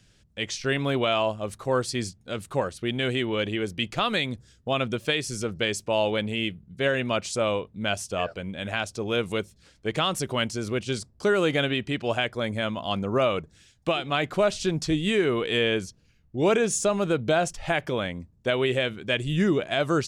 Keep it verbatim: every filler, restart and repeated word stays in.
extremely well. Of course, he's of course we knew he would. He was becoming one of the faces of baseball when he very much so messed up yeah. and, and has to live with the consequences, which is clearly going to be people heckling him on the road. But my question to you is, what is some of the best heckling that we have that you ever